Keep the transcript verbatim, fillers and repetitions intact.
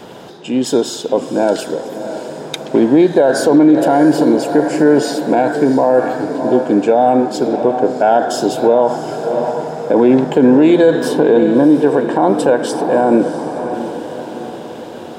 Jesus of Nazareth. We read that so many times in the scriptures, Matthew, Mark, Luke, and John. It's in the book of Acts as well. And we can read it in many different contexts, and